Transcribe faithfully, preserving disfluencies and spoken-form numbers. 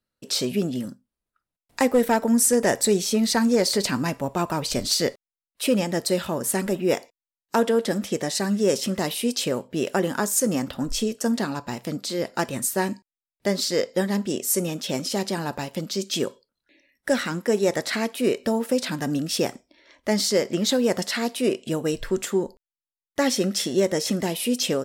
持运营。爱桂发公司的最新商业市场脉搏报告显示，去年的最后三个月，澳洲整体的商业信贷需求比二零二四年同期增长了 百分之二点三， 但是仍然比四年前下降了 百分之九。 各行各业的差距都非常的明显，但是零售业的差距尤为突出。大型企业的信贷需求